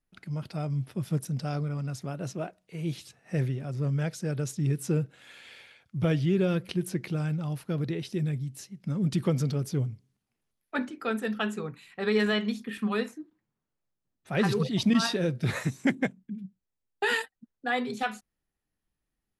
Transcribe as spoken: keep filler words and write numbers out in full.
gemacht haben vor vierzehn Tagen oder wann das war, das war echt heavy. Also man merkst ja, dass die Hitze bei jeder klitzekleinen Aufgabe die echte Energie zieht, ne? Und die Konzentration. Und die Konzentration. Aber ihr seid nicht geschmolzen? Weiß Hallo, ich nicht, ich nicht. Nein, ich habe es